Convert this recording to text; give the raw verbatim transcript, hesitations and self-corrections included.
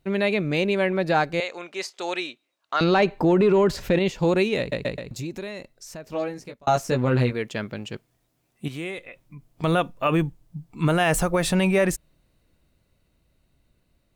में main event में जाके उनकी story unlike Cody Rhodes finish हो रही है, जीत रहे हैं सेथ रॉलिंस के पास से वर्ल्ड हेवीवेट चैंपियनशिप। ये मतलब अभी मतलब ऐसा क्वेश्चन है कि यार